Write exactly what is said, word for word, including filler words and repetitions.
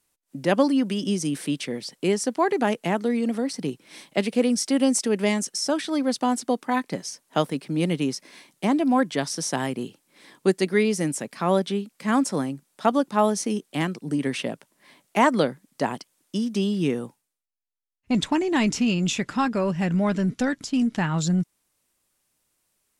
W B E Z Features is supported by Adler University, educating students to advance socially responsible practice, healthy communities, and a more just society. With degrees in psychology, counseling, public policy, and leadership. Adler dot e d u. In twenty nineteen, Chicago had more than thirteen thousand